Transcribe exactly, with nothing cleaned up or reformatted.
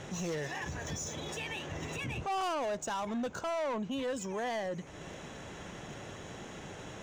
Here. Jimmy! Jimmy! Oh, it's Alvin the Cone. He is red.